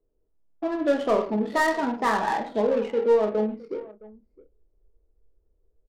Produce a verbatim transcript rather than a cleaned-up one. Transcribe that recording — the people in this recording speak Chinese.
空着手从山上下来，手里却多了东西。